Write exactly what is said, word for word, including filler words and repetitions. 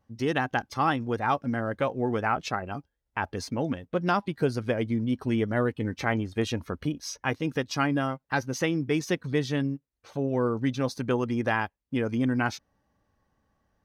did at that time without America or without China at this moment, but not because of a uniquely American or Chinese vision for peace. I think that China has the same basic vision for regional stability that, you know, the international